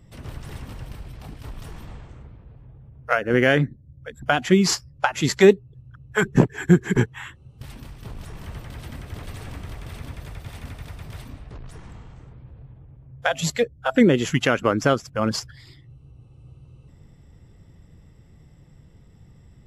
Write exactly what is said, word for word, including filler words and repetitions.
Right, there we go. Wait for batteries. Batteries good. Batteries good. I think they just recharge by themselves, to be honest.